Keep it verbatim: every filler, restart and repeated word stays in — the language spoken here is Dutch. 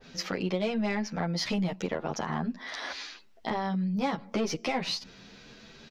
het voor iedereen werkt, maar misschien heb je er wat aan. Um, ja, deze kerst.